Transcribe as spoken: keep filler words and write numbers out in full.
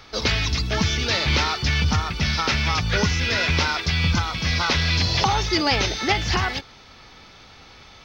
Aussie Land, that's hop.